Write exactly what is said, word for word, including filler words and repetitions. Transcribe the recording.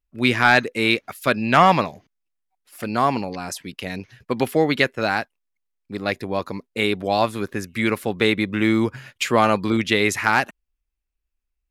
we had a phenomenal, phenomenal last weekend. But before we get to that, we'd like to welcome Abe Wobbs with his beautiful baby blue Toronto Blue Jays hat.